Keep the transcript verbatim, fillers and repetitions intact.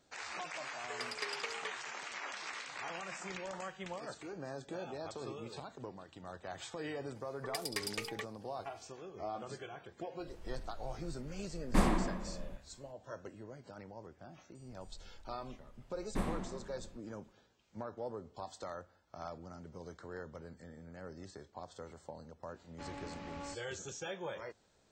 I want to see more Marky Mark. That's good, man. It's good. Yeah, yeah absolutely. We talk about Marky Mark, actually. He had his brother Donnie was in New Kids on the Block. Absolutely. Um, Another good actor. Well, but, yeah, oh, he was amazing in the Sixth Sense. Yeah. Small part, but you're right, Donnie Wahlberg. Huh? He helps. Um, sure. But I guess it works. Those guys, you know, Mark Wahlberg, pop star, uh, went on to build a career, but in, in, in an era these days, pop stars are falling apart and music isn't being... There's the segue. Right.